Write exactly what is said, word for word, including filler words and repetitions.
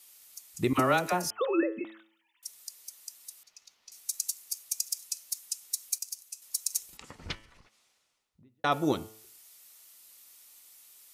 The maracas. The jabon.